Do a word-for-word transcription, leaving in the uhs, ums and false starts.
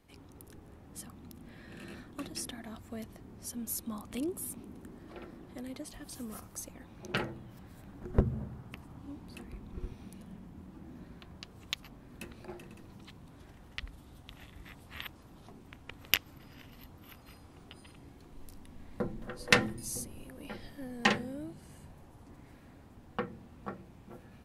So, I'll just start off with some small things, and I just have some rocks here. Oops, sorry. So let's see, we have